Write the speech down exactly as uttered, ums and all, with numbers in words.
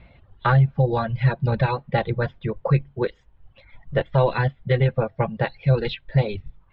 I for one have no doubt that it was your quick wits that saw us deliver from that hellish place.